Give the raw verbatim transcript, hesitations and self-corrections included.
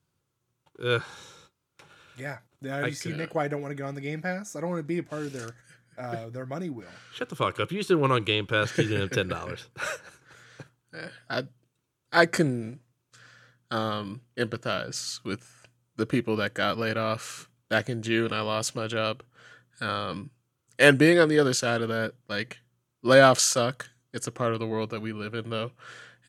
Ugh. Yeah. Now you see, Nick, why I don't want to get on the Game Pass? I don't want to be a part of their uh, their money wheel. Shut the fuck up. You just went on Game Pass because you didn't have ten dollars. I I can um, empathize with the people that got laid off back in June. I lost my job. Um, and being on the other side of that, like, layoffs suck. It's a part of the world that we live in, though.